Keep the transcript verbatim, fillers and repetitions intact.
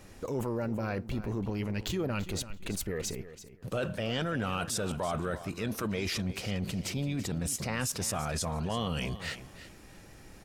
overrun by people who believe in the QAnon cons- conspiracy. But ban or not, says Broderick, the information can continue to metastasize online.